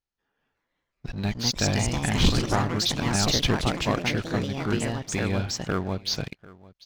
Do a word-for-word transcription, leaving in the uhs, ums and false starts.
The next, the next day, day, Ashley Roberts announced her departure from the group via her website.